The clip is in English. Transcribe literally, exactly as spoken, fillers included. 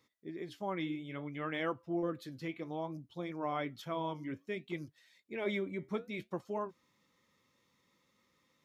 it, it's funny, you know, when you're in airports and taking long plane rides home, you're thinking, you know, you, you put these perform